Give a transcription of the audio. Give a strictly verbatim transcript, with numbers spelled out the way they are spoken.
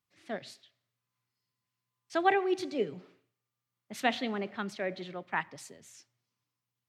thirst. So what are we to do, especially when it comes to our digital practices?